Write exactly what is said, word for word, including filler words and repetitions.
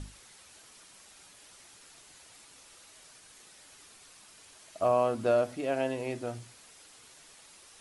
اه، ده في اغاني ايه ده؟